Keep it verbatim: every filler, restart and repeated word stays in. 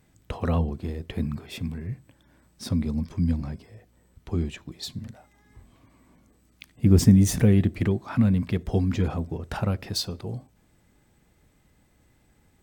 돌아오게 된 것임을 성경은 분명하게 보여주고 있습니다. 이것은 이스라엘이 비록 하나님께 범죄하고 타락했어도